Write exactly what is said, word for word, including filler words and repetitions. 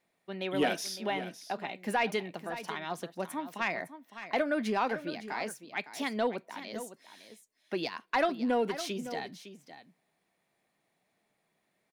When they were yes. like, when, yes. okay, because I didn't the first time. I was like, what's on fire? I don't know geography yet, guys. I can't know what that is. But yeah, I don't know that she's dead. She's dead.